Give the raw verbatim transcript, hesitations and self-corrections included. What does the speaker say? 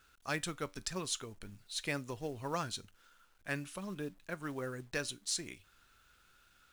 I took up the telescope and scanned the whole horizon, and found it everywhere a desert sea.